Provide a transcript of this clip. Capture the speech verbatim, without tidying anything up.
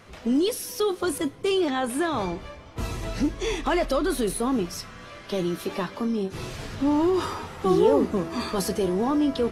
Nisso você tem razão. Olha, todos os homens querem ficar comigo. Oh, oh. E eu posso ter o homem que eu